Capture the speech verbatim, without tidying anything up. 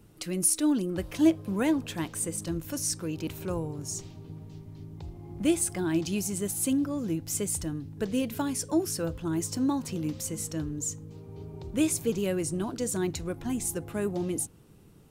to installing the Clip Railtrack system for screeded floors. This guide uses a single loop system, but the advice also applies to multi-loop systems. This video is not designed to replace the ProWarm installation.